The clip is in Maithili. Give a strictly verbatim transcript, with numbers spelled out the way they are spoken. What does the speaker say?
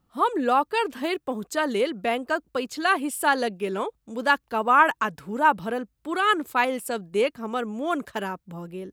हम लॉकर धरि पहुँचय लेल बैंकक पछिला हिस्सा लग गेलहुँ मुदा कबाड़ आ धूरा भरल पुरान फाइल सब देखि हमर मोन खराब भऽ गेल।